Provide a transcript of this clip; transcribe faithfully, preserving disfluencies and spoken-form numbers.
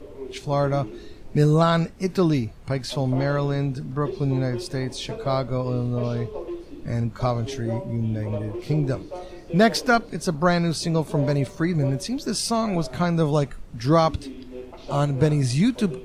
Florida, Milan, Italy, Pikesville, Maryland, Brooklyn, United States, Chicago, Illinois, and Coventry, United Kingdom. Next up, it's a brand new single from Benny Friedman. It seems this song was kind of like dropped on Benny's YouTube